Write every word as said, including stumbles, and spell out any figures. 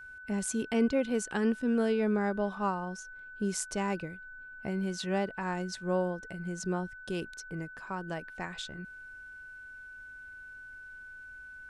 As he entered his unfamiliar marble halls, he staggered, and his red eyes rolled and his mouth gaped in a cod-like fashion.